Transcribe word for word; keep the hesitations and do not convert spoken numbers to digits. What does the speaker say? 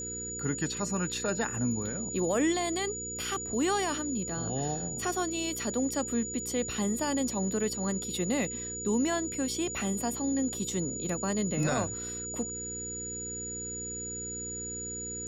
그렇게 차선을 칠하지 않은 거예요? 이 원래는 다 보여야 합니다. 오. 차선이 자동차 불빛을 반사하는 정도를 정한 기준을 노면 표시 반사 성능 기준이라고 하는데요. 네. 국